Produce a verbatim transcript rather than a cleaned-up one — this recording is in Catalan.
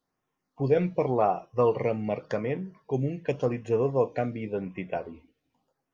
Podem parlar del reemmarcament com un catalitzador del canvi identitari.